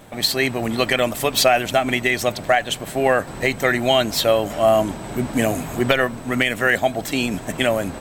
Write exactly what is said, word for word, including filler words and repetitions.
obviously, but when you look at it on the flip side, there's not many days left to practice before eight thirty-one. So, um, we, you know, we better remain a very humble team, you know, and